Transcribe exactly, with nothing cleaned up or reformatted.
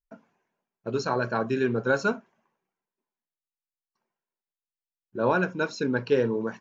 هدوس على تعديل المدرسة. لو أنا في نفس المكان ومحتاج